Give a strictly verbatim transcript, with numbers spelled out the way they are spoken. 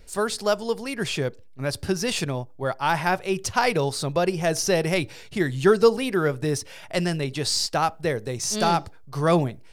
first level of leadership, and that's positional, where I have a title. Somebody has said, hey, here, you're the leader of this. And then they just stop there. They stop mm. growing.